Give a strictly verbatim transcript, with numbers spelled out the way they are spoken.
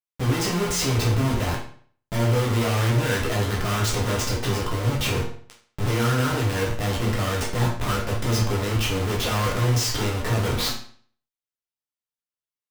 Reason would seem to be that, although they are inert as regards the rest of physical nature, they are not inert as regards that part of physical nature which our own skin covers.